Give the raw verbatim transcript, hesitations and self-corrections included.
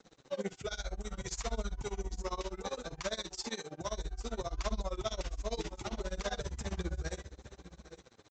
We fly, we be sewing through, rolling. A bad shit, walk too. I come along, fold. I'm an attitude, baby.